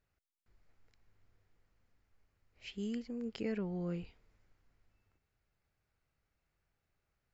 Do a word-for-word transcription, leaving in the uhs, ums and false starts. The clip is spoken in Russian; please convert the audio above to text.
фильм герой